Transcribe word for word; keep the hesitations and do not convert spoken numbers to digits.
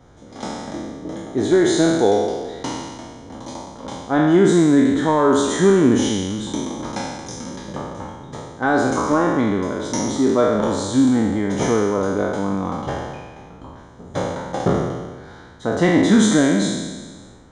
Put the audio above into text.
is very simple. I'm using the guitar's tuning machines as a clamping device. Let me see if I can just zoom in here and show you what I've got going on. So I've taken two strings,